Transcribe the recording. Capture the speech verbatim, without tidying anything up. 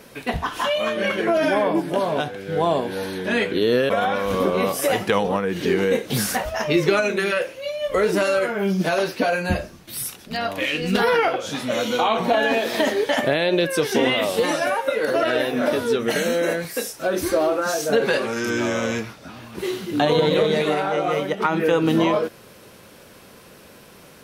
Whoa, whoa, whoa. Yeah. Oh, I don't want to do it. He's gonna do it. Where's Heather? Heather's cutting it. No, she's not. She's mad though. I'll cut it. And it's a full house. And kids over there. I saw that. Snip it. Hey, yeah, yeah, yeah, yeah, yeah, yeah. I'm filming you.